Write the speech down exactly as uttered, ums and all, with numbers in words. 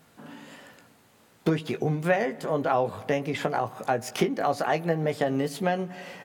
Durch die Umwelt und auch, denke ich schon auch als Kind aus eigenen Mechanismen